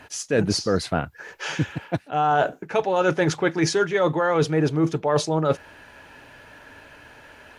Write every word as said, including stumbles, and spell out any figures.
said the Spurs fan. uh, a couple other things quickly. Sergio Aguero has made his move to Barcelona.